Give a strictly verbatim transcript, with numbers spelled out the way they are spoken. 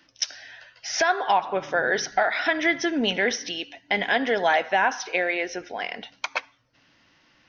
Some aquifers are hundreds of meters deep and underlie vast areas of land.